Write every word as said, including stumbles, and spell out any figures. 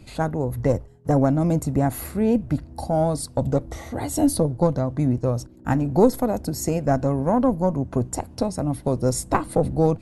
shadow of death, that we're not meant to be afraid because of the presence of God that will be with us. And it goes further to say that the rod of God will protect us, and of course the staff of God